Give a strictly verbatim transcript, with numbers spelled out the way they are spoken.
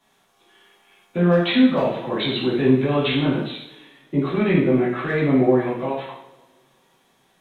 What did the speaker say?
There are two golf courses within village limits, including the McRae Memorial Golf